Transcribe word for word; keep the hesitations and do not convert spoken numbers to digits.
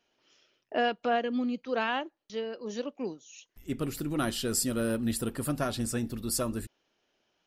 uh, para monitorar os reclusos. E para os tribunais, a senhora Ministra, que vantagens a introdução da